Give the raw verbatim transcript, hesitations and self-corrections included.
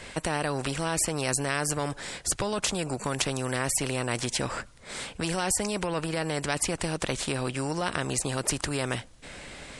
Signatárov vyhlásenia s názvom Spoločne k ukončeniu násilia na deťoch. Vyhlásenie bolo vydané dvadsiateho tretieho júla a my z neho citujeme.